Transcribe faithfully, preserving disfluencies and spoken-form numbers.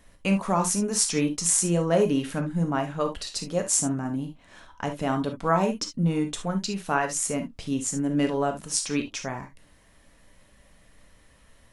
In crossing the street to see a lady from whom I hoped to get some money, I found a bright new twenty-five cent piece in the middle of the street track.